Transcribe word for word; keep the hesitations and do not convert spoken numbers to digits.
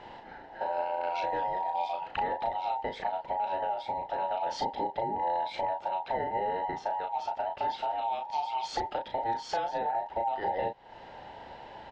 C'est quatre-vingt-seize euros pour